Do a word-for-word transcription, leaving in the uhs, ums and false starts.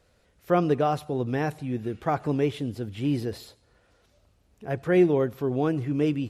from the Gospel of Matthew, the proclamations of Jesus. I pray, Lord, for one who may be